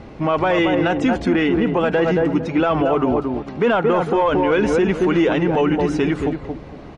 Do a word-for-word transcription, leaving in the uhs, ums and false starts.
Kumabaye Natif Touré ni Bagadaji dugutigila mɔgɔ don bena dɔ fɔ Noël seli foli ani Maulidi seli fo